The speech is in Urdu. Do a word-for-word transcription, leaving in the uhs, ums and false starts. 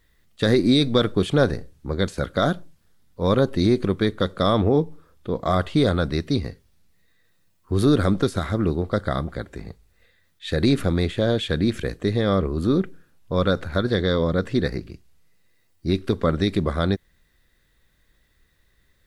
چاہے ایک بار کچھ نہ دیں، مگر سرکار عورت ایک روپے کا کام ہو تو آٹھ ہی آنا دیتی ہیں۔ حضور ہم تو صاحب لوگوں کا کام کرتے ہیں، شریف ہمیشہ شریف رہتے ہیں، اور حضور عورت ہر جگہ عورت ہی رہے گی۔ ایک تو پردے کے بہانے